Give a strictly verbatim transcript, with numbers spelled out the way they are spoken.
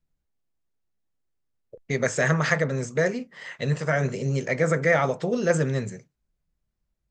إيه، بس اهم حاجه بالنسبه لي ان انت تعرف ان الاجازه الجايه على طول لازم ننزل.